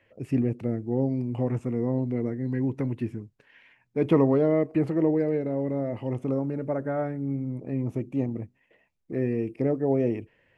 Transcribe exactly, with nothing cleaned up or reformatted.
Silvestre Dangond, Jorge Celedón, de verdad que me gusta muchísimo. De hecho, lo voy a, pienso que lo voy a ver ahora. Jorge Celedón viene para acá en, en septiembre. Eh, creo que voy a ir.